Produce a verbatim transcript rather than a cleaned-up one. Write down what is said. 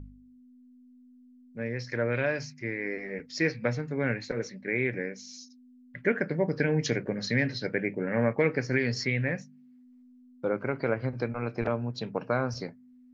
No, y es que la verdad es que sí es bastante buena, la historia es increíble. Es... Creo que tampoco tiene mucho reconocimiento esa película, ¿no? Me acuerdo que salió en cines, pero creo que la gente no le tiraba mucha importancia.